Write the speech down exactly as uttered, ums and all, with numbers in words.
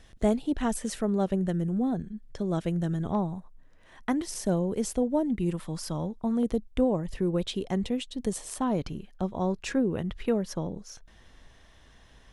Then he passes from loving them in one to loving them in all. And so is the one beautiful soul only the door through which he enters to the society of all true and pure souls.